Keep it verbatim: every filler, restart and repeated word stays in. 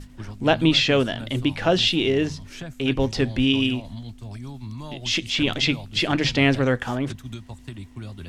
let me show them. And because she is able to be, she she she, she understands where they're coming from.